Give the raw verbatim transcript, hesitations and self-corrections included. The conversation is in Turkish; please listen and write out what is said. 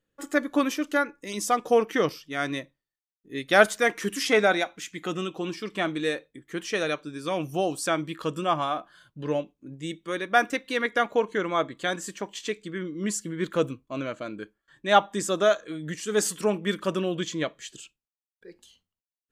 Tabii konuşurken insan korkuyor. Yani gerçekten kötü şeyler yapmış bir kadını konuşurken bile kötü şeyler yaptı dediği zaman wow sen bir kadına ha brom deyip böyle ben tepki yemekten korkuyorum abi. Kendisi çok çiçek gibi mis gibi bir kadın hanımefendi. Ne yaptıysa da güçlü ve strong bir kadın olduğu için yapmıştır. Peki.